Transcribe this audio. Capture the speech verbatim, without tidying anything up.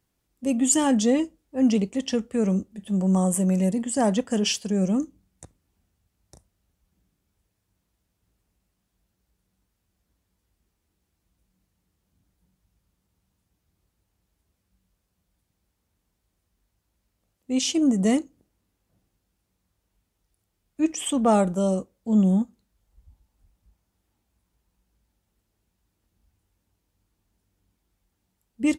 Ve güzelce öncelikle çırpıyorum bütün bu malzemeleri. Güzelce karıştırıyorum. Ve şimdi de üç su bardağı unu bir